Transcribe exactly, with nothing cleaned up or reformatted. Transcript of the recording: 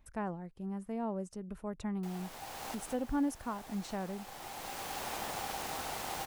skylarking as they always did before turning in. He stood upon his cot and shouted,